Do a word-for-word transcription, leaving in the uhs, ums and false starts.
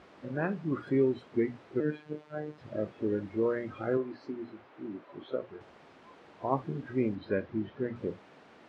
A man who feels great thirst after enjoying highly seasoned food for supper often dreams that he's drinking.